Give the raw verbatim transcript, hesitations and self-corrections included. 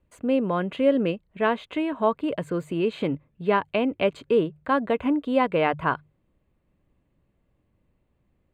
में मॉन्ट्रियल में राष्ट्रीय हॉकी एसोसिएशन या एन एच ए का गठन किया गया था।